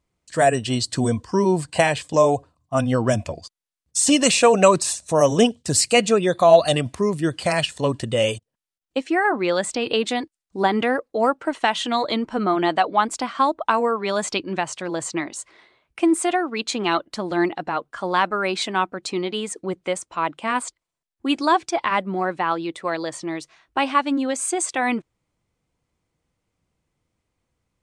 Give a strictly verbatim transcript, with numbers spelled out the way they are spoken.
strategies to improve cash flow on your rentals. See the show notes for a link to schedule your call and improve your cash flow today. If you're a real estate agent, lender, or professional in Pomona that wants to help our real estate investor listeners, consider reaching out to learn about collaboration opportunities with this podcast. We'd love to add more value to our listeners by having you assist our investors